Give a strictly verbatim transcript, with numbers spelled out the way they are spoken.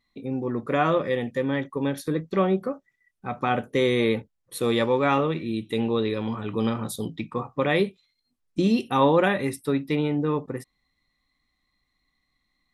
involucrado en el tema del comercio electrónico. Aparte, soy abogado y tengo, digamos, algunos asunticos por ahí. Y ahora estoy teniendo